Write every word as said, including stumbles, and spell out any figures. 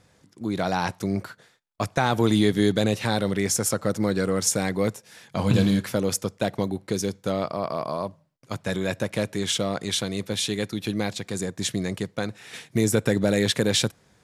újra látunk a távoli jövőben egy három részre szakadt Magyarországot, ahogy a nők felosztották maguk között a, a, a, a területeket és a, és a népességet, úgyhogy már csak ezért is mindenképpen nézzetek bele és keressetek.